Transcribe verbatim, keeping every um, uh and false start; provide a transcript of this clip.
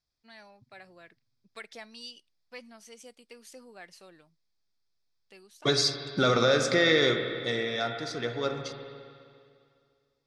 nuevo para jugar. Porque a mí, pues no sé si a ti te guste jugar solo. ¿Te gusta? Pues la verdad es que eh, antes solía jugar muchísimo